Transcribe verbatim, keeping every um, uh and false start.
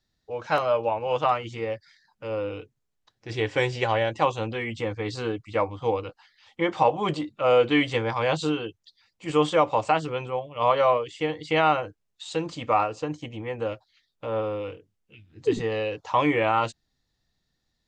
我看了网络上一些呃这些分析，好像跳绳对于减肥是比较不错的，因为跑步减呃对于减肥好像是据说是要跑三十分钟，然后要先先让身体把身体里面的呃这些糖原啊